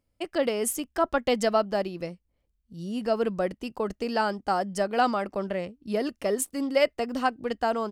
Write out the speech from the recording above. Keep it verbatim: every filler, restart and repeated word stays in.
ಬೇರೆ ಕಡೆ ಸಿಕ್ಕಾಪಟ್ಟೆ ಜವಾಬ್ದಾರಿ ಇವೆ. ಈಗ ಅವ್ರ್ ಬಡ್ತಿ ಕೊಡ್ತಿಲ್ಲ ಅಂತ ಜಗಳ ಮಾಡ್ಕೊಂಡ್ರೆ ಎಲ್ಲ್ ಕೆಲ್ಸದಿಂದ್ಲೇ ತೆಗ್ದ್‌ಹಾಕ್ಬಿಡ್ತಾರೋ ಅಂತ.